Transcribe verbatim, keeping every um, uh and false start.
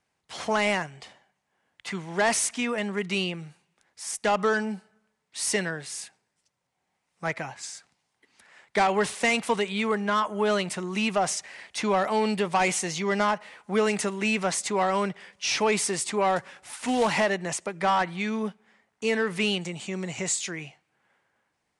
planned to rescue and redeem stubborn sinners like us. God, we're thankful that you are not willing to leave us to our own devices. You are not willing to leave us to our own choices, to our fool-headedness. But God, you intervened in human history